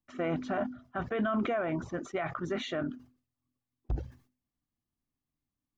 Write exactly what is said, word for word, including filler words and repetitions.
Theatre have been ongoing since the acquisition.